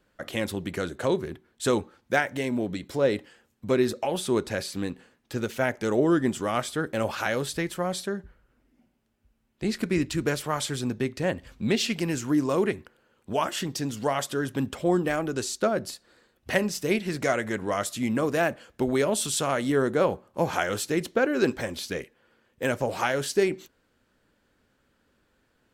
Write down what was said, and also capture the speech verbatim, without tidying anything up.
got canceled because of COVID. So that game will be played, but is also a testament to the fact that Oregon's roster and Ohio State's roster, these could be the two best rosters in the Big Ten. Michigan is reloading. Washington's roster has been torn down to the studs. Penn State has got a good roster, you know that, but we also saw a year ago, Ohio State's better than Penn State. And if Ohio State